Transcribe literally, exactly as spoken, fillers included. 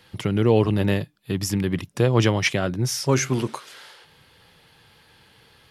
Antrenörü Orhun Ene bizimle birlikte. Hocam hoş geldiniz. Hoş bulduk.